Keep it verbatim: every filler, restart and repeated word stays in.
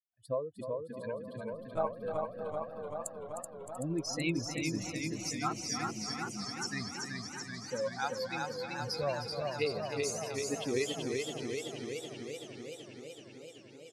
Only same, same, same, same, not same, same, so asking ourselves, hey, hey, situation, situation, situation, situation.